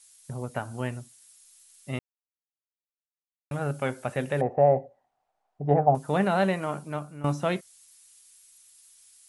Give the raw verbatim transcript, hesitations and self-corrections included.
qué juego tan bueno. Eh, pues pasé el T L C. Y dije como que bueno, dale, no, no, no soy